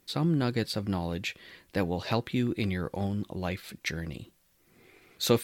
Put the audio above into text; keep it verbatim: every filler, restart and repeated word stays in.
some nuggets of knowledge that will help you in your own life journey. So